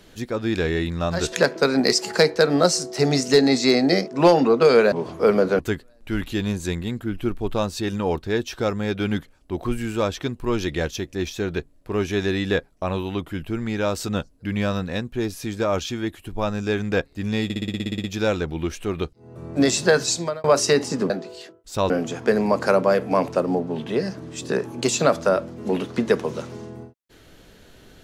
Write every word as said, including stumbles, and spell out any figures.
adıyla yayınlandı. Taş plakların eski kayıtların nasıl temizleneceğini Londra'da öğrendim ölmeden. Artık Türkiye'nin zengin kültür potansiyelini ortaya çıkarmaya dönük dokuz yüzü aşkın proje gerçekleştirdi. Projeleriyle Anadolu kültür mirasını dünyanın en prestijli arşiv ve kütüphanelerinde dinleyicilerle buluşturdu. Neşet Ertaş'ın bana vasiyetiydi bendik. Sağ önce benim makara mantlarımı bul diye. İşte geçen hafta bulduk bir depoda.